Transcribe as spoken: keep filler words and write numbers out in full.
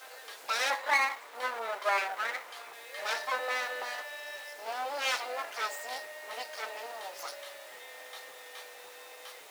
Papa n'umugabo naho mama ni umwarimukazi muri kaminuza.